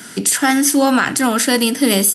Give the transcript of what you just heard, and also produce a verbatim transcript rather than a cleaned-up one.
穿梭嘛，这种设定特别